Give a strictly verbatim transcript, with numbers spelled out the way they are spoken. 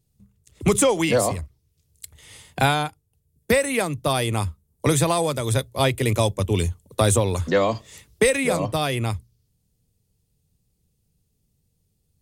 Mutta se on Weeksia. Ää, perjantaina, oliko se lauantai, kun se Aikkelin kauppa tuli? Taisi olla. Joo. Perjantaina Joo.